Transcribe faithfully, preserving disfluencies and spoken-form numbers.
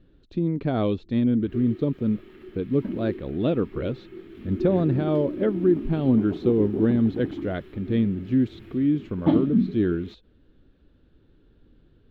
Teen cows standing between something that looked like a letterpress and telling how every pound or so of Graham's extract contained the juice squeezed from a herd of steers.